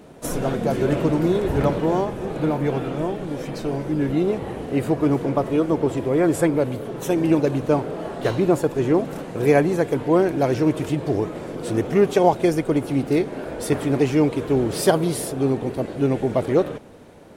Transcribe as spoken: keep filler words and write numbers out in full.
C'est dans le cadre de l'économie, de l'emploi, de l'environnement. Nous fixons une ligne et il faut que nos compatriotes, nos concitoyens, les cinq millions d'habitants qui habitent dans cette région, réalisent à quel point la région est utile pour eux. Ce n'est plus le tiroir caisse des collectivités, c'est une région qui est au service de nos, de nos compatriotes.